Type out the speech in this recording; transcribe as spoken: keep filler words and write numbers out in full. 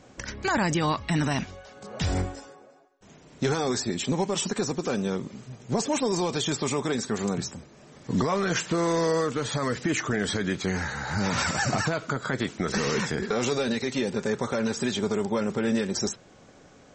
на Радіо ен ве. Євген Олексійович, ну, по-перше, таке запитання. Вас можна називати чисто вже українським журналістом? Главное, что это самое, в печку не садите. А так, как хотите, называйте. Ожидания какие от этой эпохальной встречи, которая буквально понедельник состоялась?